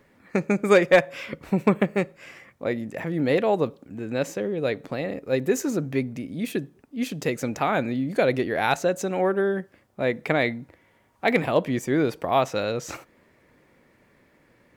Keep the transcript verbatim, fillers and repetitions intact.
It's like, like, have you made all the, the necessary like plan? Like, this is a big deal. You should you should take some time. You got to get your assets in order. Like, can I, I can help you through this process.